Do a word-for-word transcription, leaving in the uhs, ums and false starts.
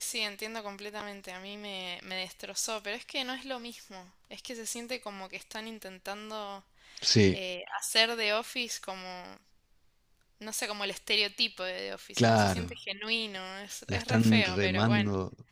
Sí, entiendo completamente. A mí me, me destrozó, pero es que no es lo mismo. Es que se siente como que están intentando Sí, eh, hacer de Office como, no sé, como el estereotipo de The Office. No se siente claro. genuino, es, La es re están feo, pero bueno. remando.